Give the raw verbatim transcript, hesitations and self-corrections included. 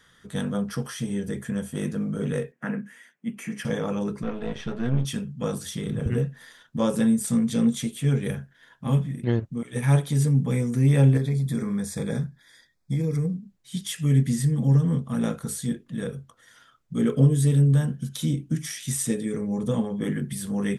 Yani ben çok şehirde künefe yedim böyle hani iki üç ay aralıklarla yaşadığım için bazı Hı hı. şeylerde bazen insanın canı çekiyor ya. Abi Evet. böyle herkesin bayıldığı yerlere gidiyorum mesela. Yiyorum hiç böyle bizim oranın alakası yok. Böyle on üzerinden iki üç hissediyorum orada ama böyle bizim oraya